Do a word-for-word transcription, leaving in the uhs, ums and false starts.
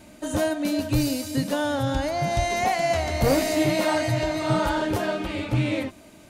ज़मी गीत गाए, खुशी आसमान ज़मी गीत